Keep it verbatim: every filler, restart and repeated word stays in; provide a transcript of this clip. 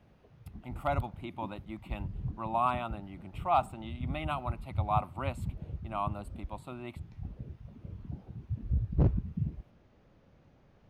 incredible people that you can rely on and you can trust, and you, you may not want to take a lot of risk, you know, on those people. So the